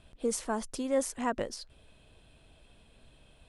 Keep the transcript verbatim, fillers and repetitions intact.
his fastidious habits.